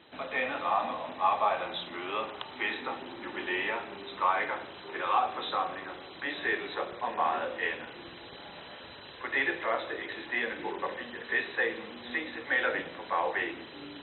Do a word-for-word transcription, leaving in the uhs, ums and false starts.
og danne ramme om arbejdernes møder, fester, jubilæer, strejker, generalforsamlinger, bisættelser og meget andet. På dette første eksisterende fotografi af festsalen ses et maleri på bagvæggen.